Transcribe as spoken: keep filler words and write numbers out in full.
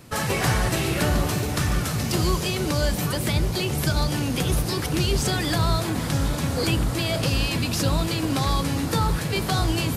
Du, ich muss das endlich sagen, das drückt mich so lang, liegt mir ewig schon im Magen, doch wie fang ich